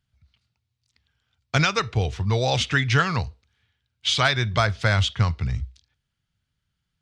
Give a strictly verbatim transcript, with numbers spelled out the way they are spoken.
Another poll from the Wall Street Journal, cited by Fast Company.